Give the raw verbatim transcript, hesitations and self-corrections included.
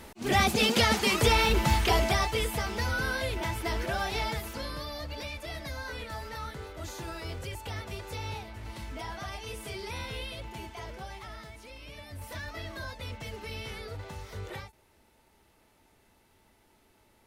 Праздник каждый день, когда ты со мной, нас накроет звук ледяной волной. Бушует дискотека, давай веселей, ты такой один, самый модный пингвин.